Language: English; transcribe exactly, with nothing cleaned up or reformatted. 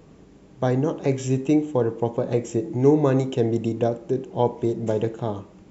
by not exiting for the proper exit no money can be deducted or paid by the car